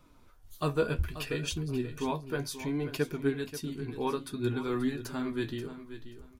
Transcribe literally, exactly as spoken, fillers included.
Other applications need broadband streaming capability in order to deliver real-time video.